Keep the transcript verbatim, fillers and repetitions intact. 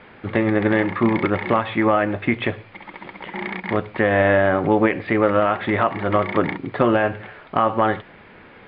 I'm thinking they're going to improve with the Flash U I in the future, but uh, we'll wait and see whether that actually happens or not. But until then, I've managed